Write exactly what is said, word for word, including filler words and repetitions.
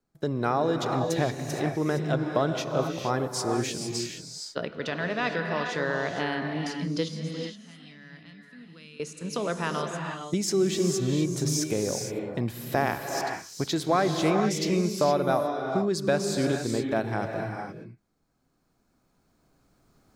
the knowledge and tech to implement a bunch of climate solutions. Like regenerative agriculture and indigenous waste and solar panels. These solutions need to scale, and fast, which is why Jamie's team thought about who is best suited to make that happen.